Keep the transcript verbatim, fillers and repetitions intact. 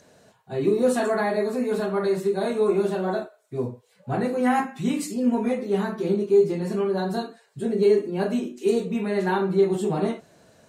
यो यो साइडबाट आइरहेको छ, यो साइडबाट यसरी गयो, यो यो साइडबाट यो भनेको यहाँ फिक्स इन मोमेन्ट यहाँ केही न केही जेनेरेसन हुन जान्छ। जुन यदि ए बी मैले नाम दिएको छु भने